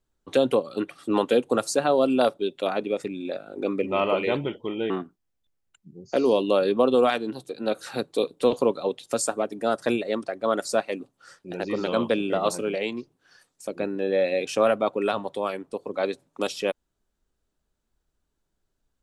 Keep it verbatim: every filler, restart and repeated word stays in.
انتوا انتوا في منطقتكم نفسها ولا بت- عادي بقى في ال- جنب لا لا، الكليه؟ جنب الكلية. مم. حلو بس والله، برضه الواحد انك إنك ت- تخرج او تتفسح بعد الجامعه تخلي الايام بتاع الجامعه نفسها حلوه. احنا كنا لذيذة، اه، جنب فكرة القصر حلوة. العيني، فكان الشوارع بقى كلها مطاعم، تخرج عادي تتمشى.